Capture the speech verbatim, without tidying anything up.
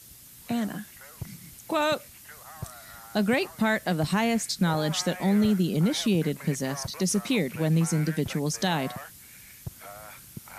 Anna. Quote, a great part of the highest knowledge that only the initiated possessed disappeared when these individuals died.